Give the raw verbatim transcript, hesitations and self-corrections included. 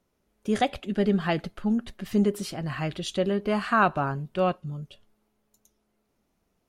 Direkt über dem Haltepunkt befindet sich eine Haltestelle der H-Bahn Dortmund.